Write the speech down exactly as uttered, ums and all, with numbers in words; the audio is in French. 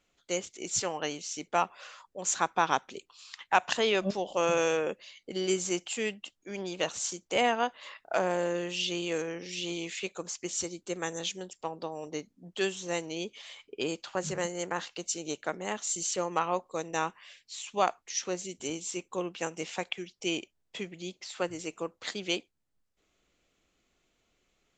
test et si on ne réussit pas, on ne sera pas rappelé. Après, euh, pour euh, les études universitaires, euh, j'ai euh, j'ai fait comme spécialité management pendant des deux années et troisième année marketing et commerce. Ici au Maroc, on a soit tu choisis des écoles ou bien des facultés publiques, soit des écoles privées.